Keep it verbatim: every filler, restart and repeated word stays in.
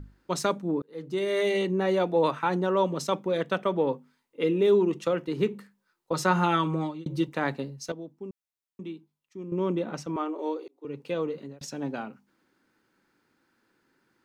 mosapu e jeenayabo ha nyalomo sappo e tatobo e lewru colte hik ko saha mo yejjitaake sabu pundi cunnonde asaman o e gure kewde e nder Senegal